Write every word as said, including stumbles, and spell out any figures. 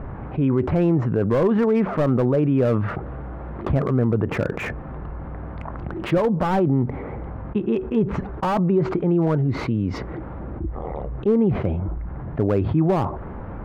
He retains the rosary from the lady of, can't remember the church. Joe Biden, it, it's obvious to anyone who sees anything, the way he walked,